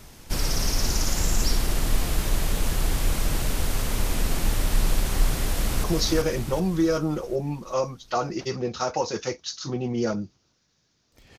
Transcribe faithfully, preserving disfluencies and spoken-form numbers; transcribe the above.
Atmosphäre entnommen werden, um ähm, dann eben den Treibhauseffekt zu minimieren.